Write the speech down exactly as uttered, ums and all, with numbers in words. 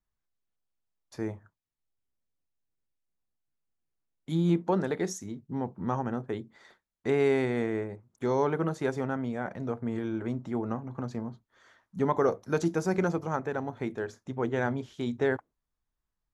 Sí. Y ponele que sí, mo- más o menos ahí. Eh, yo le conocí así a una amiga en dos mil veintiuno, nos conocimos. Yo me acuerdo, lo chistoso es que nosotros antes éramos haters, tipo, ella era mi hater.